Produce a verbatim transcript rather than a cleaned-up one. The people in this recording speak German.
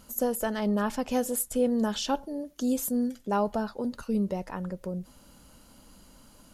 Das ist an ein Nahverkehrssystem nach Schotten, Gießen, Laubach und Grünberg angebunden.